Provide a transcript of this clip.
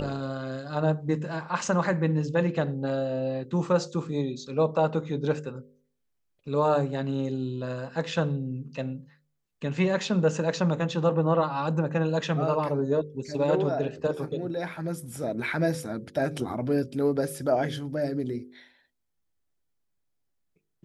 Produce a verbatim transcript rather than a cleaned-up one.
آه انا بت... احسن واحد بالنسبه لي كان تو فاست تو فيوريوس اللي هو بتاع طوكيو دريفت ده، اللي هو يعني الاكشن كان كان فيه اكشن، بس الاكشن ما كانش ضرب نار على قد ما كان الاكشن بتاع اه كان العربيات كان اللي والسباقات هو والدريفتات بيسموه وكده. اللي هي حماس الحماسة بتاعت العربيات، اللي هو بس بقى عايز يشوف بقى يعمل ايه.